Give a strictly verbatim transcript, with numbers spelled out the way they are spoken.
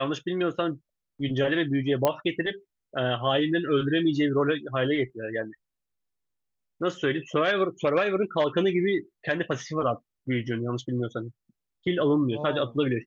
yanlış bilmiyorsam güncelleme büyücüye buff getirip e, hainlerin öldüremeyeceği bir rol hale getiriyor yani. Nasıl söyleyeyim? Survivor, Survivor'ın kalkanı gibi kendi pasifi var artık büyücünün yanlış bilmiyorsam. Kill alınmıyor. Sadece Aa, atılabiliyor.